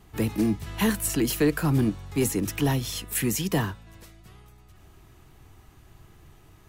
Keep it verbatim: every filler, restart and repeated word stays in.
bitten. Herzlich willkommen. Wir sind gleich für Sie da.